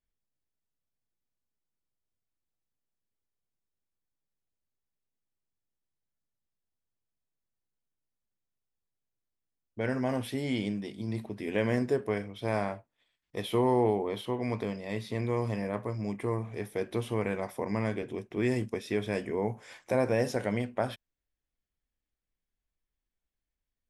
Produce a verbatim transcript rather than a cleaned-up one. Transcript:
Bueno, hermano, sí, indi- indiscutiblemente, pues, o sea, eso, eso, como te venía diciendo, genera pues muchos efectos sobre la forma en la que tú estudias y pues sí, o sea, yo traté de sacar mi espacio.